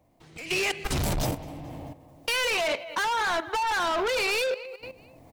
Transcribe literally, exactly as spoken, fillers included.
Idiot! Idiot! Ah, bah oui!